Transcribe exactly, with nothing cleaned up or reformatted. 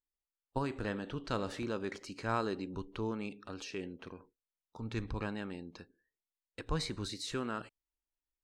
Poi preme tutta la fila verticale di bottoni al centro, contemporaneamente, e poi si posiziona